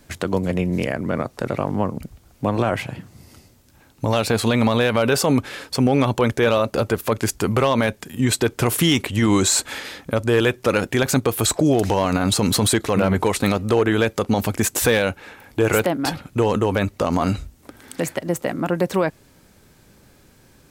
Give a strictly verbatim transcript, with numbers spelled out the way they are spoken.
första gången in igen, men att det där man, man lär sig. Man lär sig så länge man lever. Det som, som många har poängterat att, att det är faktiskt bra med ett, just ett trafikljus. Att det är lättare, till exempel för skolbarnen som, som cyklar där vid korsning, att då är det ju lätt att man faktiskt ser det rött. Då, då väntar man. Det, st- det stämmer, och det tror jag